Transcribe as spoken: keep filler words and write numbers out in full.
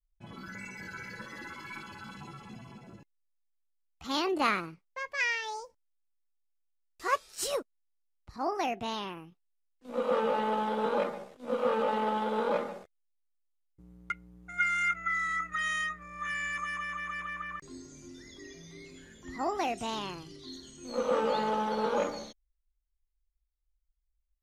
Panda. Bye-bye. Achoo! Polar bear. Polar bear.